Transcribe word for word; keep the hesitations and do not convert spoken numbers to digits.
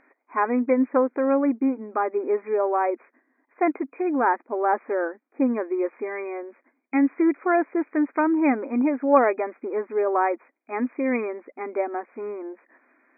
having been so thoroughly beaten by the Israelites, sent to Tiglath-Pileser, king of the Assyrians, and sued for assistance from him in his war against the Israelites and Syrians and Damascenes.